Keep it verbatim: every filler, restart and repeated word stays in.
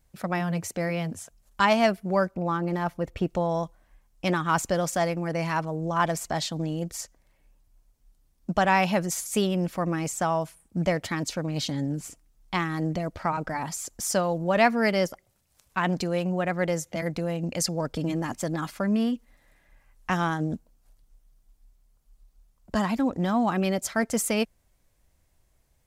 from my own experience, I have worked long enough with people in a hospital setting where they have a lot of special needs, but I have seen for myself their transformations and their progress. So whatever it is I'm doing, whatever it is they're doing is working, and that's enough for me. Um, but I don't know. I mean, it's hard to say.